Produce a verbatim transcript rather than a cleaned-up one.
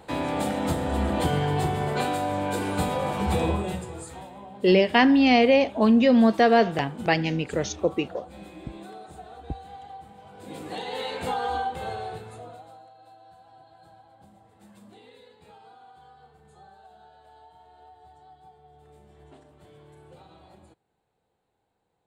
Legamia ere onddo mota bat da, baina mikroskopiko.